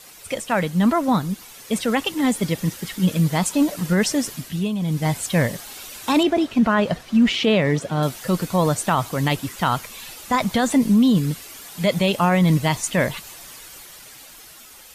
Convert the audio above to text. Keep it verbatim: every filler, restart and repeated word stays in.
Let's get started. Number one is to recognize the difference between investing versus being an investor. Anybody can buy a few shares of Coca-Cola stock or Nike stock. That doesn't mean that they are an investor.